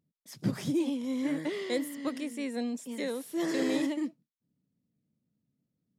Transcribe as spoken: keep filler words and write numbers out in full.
Spooky. It's spooky season still yes. to me.